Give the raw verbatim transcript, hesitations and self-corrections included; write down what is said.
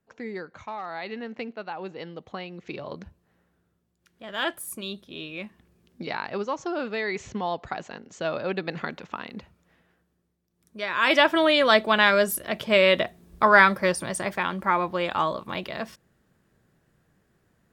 through your car. I didn't think that that was in the playing field. Yeah, that's sneaky. Yeah, it was also a very small present, so it would have been hard to find. Yeah, I definitely, like, when I was a kid, around Christmas, I found probably all of my gifts.